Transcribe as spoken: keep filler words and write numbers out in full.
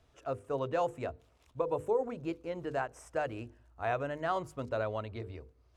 of Philadelphia. But before we get into that study, I have an announcement that I want to give you.